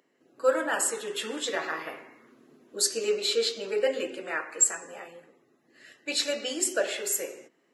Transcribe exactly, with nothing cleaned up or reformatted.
Corona से जो जूझ रहा है उसके लिए विशेष निवेदन लेके मैं आपके सामने आई हूँ। पिछले बीस वर्षों से